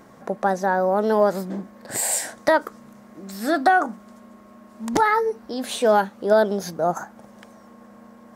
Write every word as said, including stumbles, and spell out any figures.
По базару он его так задолбал, и все, и он сдох.